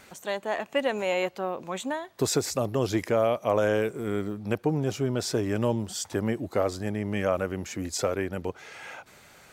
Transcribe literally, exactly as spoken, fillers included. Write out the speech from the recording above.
Na straně té epidemie je to možné? To se snadno říká, ale nepoměřujme se jenom s těmi ukázněnými, já nevím, Švýcary nebo